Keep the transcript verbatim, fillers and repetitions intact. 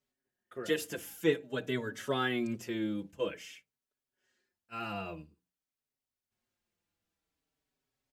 Correct. Just to fit what they were trying to push. Um,